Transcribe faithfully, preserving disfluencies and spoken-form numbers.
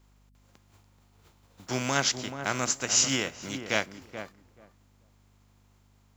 бумажки анастасия никак